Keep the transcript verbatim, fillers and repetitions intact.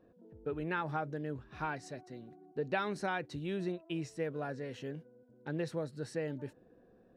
but we now have the new high setting. The downside to using E stabilization, and this was the same before,